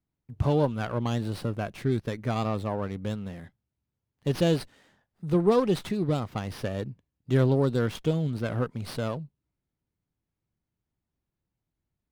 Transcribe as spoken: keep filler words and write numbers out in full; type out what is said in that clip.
poem that reminds us of that truth that God has already been there. It says, "The road is too rough," I said. "Dear Lord, there are stones that hurt me so."